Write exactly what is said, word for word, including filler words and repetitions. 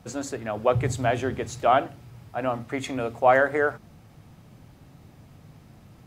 business that, you know, what gets measured gets done. I know I'm preaching to the choir here.